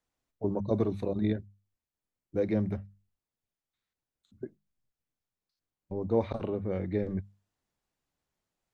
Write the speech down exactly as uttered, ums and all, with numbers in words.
والمقابر الفرعونيه. لا جامده. هو الجو حر جامد.